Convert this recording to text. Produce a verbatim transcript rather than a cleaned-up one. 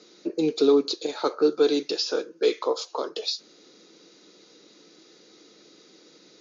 includes a Huckleberry Dessert Bake-Off contest.